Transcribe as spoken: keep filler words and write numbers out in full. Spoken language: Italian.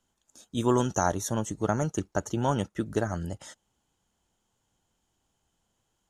I volontari sono sicuramente il patrimonio più grande